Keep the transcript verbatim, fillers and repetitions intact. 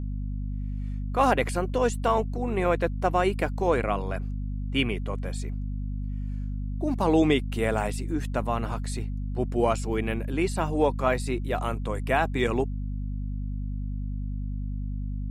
Kahdeksantoista on kunnioitettava ikä koiralle, Timi totesi. Kumpa lumikki eläisi yhtä vanhaksi, pupuasuinen Lisa huokaisi ja antoi kääpiölup...